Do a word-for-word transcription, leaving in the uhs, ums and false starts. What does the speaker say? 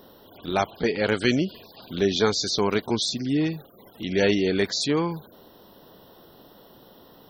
La paix est revenue, les gens se sont réconciliés, il y a eu élection.